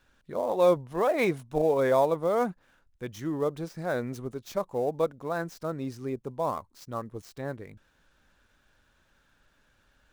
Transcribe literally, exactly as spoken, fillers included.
"You're a brave boy, Oliver." The Jew rubbed his hands with a chuckle, but glanced uneasily at the box, notwithstanding.